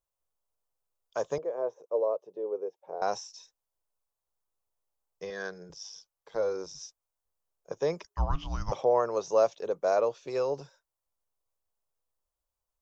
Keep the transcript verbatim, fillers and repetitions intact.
I think it has a lot to do with his past. And because I think originally the horn was left at a battlefield.